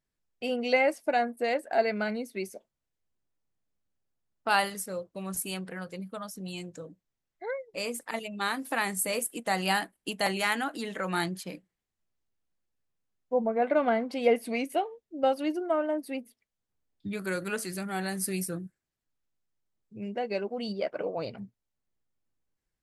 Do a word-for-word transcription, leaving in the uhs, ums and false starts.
Inglés, francés, alemán y suizo. Falso, como siempre, no tienes conocimiento. Es alemán, francés, italia- italiano y el romanche. ¿Cómo que el romanche y el suizo? Los suizos no hablan suizo. Yo creo que los suizos no hablan suizo. Mira, qué locurilla, pero bueno.